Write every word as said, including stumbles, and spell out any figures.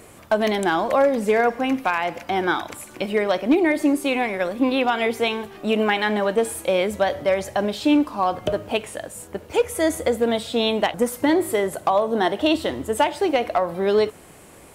of an ml or zero point five milliliters. If you're like a new nursing student, you're thinking about nursing, you might not know what this is, but there's a machine called the Pyxis. The Pyxis is the machine that dispenses all of the medications. It's actually like a really